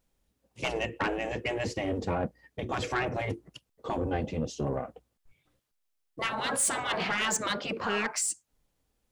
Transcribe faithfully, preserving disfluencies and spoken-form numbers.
in, the, in this day and time, because frankly, COVID nineteen is still around. Now, once someone has monkeypox,